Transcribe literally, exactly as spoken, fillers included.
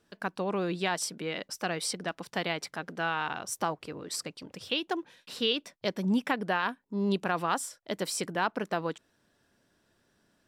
которую я себе стараюсь всегда повторять, когда сталкиваюсь с каким-то хейтом. Хейт — это никогда не про вас, это всегда про того,